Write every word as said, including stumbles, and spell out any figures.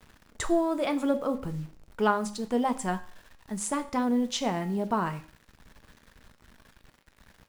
tore the envelope open, glanced at the letter, and sat down in a chair near by.